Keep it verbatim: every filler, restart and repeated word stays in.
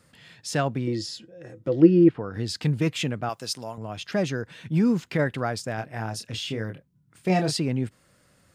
Selby's belief or his conviction about this long-lost treasure, you've characterized that as a shared fantasy, and you've